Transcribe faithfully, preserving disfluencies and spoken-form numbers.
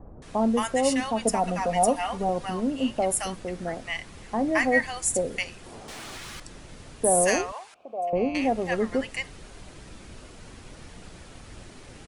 On this show, we talk about mental health, well-being, and self-improvement. I'm your host, Faith. So, today we have a really good